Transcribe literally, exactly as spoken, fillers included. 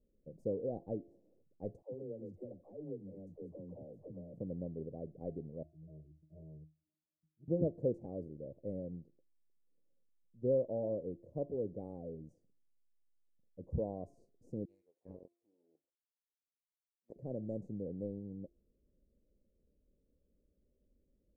So yeah, I I totally understand. I wouldn't answer a phone call from a, from a number that I, I didn't recognize. Um, bring up Coach Hauser though, and there are a couple of guys across San Diego County who kind of mentioned their name